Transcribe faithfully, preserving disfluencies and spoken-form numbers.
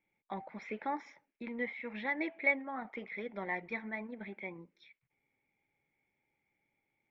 En conséquence, ils ne furent jamais pleinement intégrés dans la Birmanie britannique.